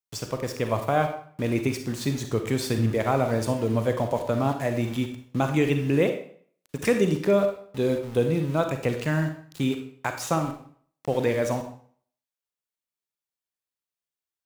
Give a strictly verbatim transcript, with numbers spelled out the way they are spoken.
je ne sais pas qu'est-ce qu'elle va faire, mais elle a été expulsée du caucus libéral en raison de mauvais comportements allégués. Marguerite Blais, c'est très délicat de donner une note à quelqu'un qui est absent pour des raisons